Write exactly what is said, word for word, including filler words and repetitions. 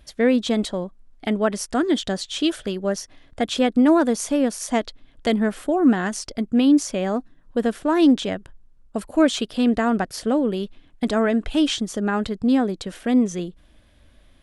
very gentle, and what astonished us chiefly was that she had no other sails set than her foremast and mainsail with a flying jib. Of course she came down but slowly, and our impatience amounted nearly to frenzy.